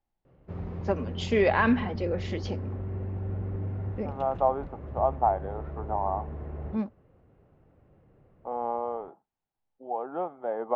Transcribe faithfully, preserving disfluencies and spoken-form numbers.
怎么去安排这个事情。对，现在到底怎么去安排这个事情啊？嗯，呃，我认为吧。